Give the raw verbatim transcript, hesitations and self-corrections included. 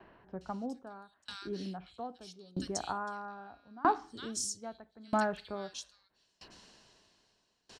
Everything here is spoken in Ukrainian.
кому-то или на что-то деньги. А у нас, и я так понимаю, что